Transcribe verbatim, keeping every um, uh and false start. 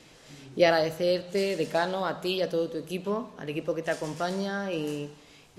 Y agradecerte, decano, a ti y a todo tu equipo, al equipo que te acompaña y,